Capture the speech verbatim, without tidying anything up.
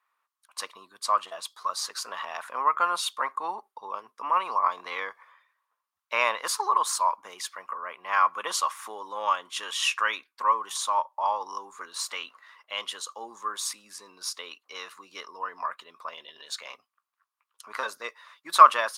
We're taking the Utah Jazz plus six and a half, and we're going to sprinkle on the money line there. And it's a little salt-based sprinkle right now, but it's a full-on, just straight throw the salt all over the state and just over-season the state if we get Lauri Markkanen playing in this game. Because the Utah Jazz